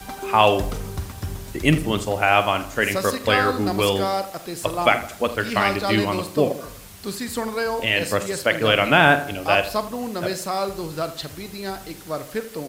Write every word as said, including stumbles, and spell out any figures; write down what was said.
how the influence will have on trading for a player who will affect what they're trying to do on the floor. And for us to speculate on that, you know, that, that